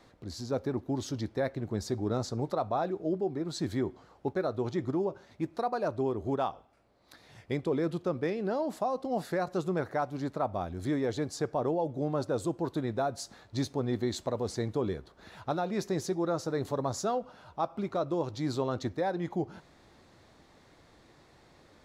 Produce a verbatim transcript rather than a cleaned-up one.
Precisa ter o curso de técnico em segurança no trabalho ou bombeiro civil, operador de grua e trabalhador rural. Em Toledo também não faltam ofertas no mercado de trabalho, viu? E a gente separou algumas das oportunidades disponíveis para você em Toledo. Analista em segurança da informação, aplicador de isolante térmico,